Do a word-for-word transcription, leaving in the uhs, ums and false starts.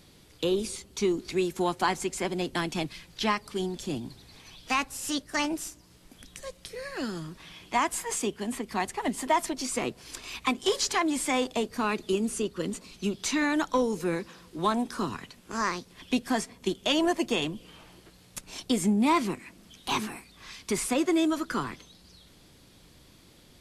Ace, two, three, four, five, six, seven, eight, nine, ten. Jack, queen, king. That's sequence? Good girl. That's the sequence the cards come in. So that's what you say. And each time you say a card in sequence, you turn over one card. Why? Because the aim of the game is never, ever to say the name of a card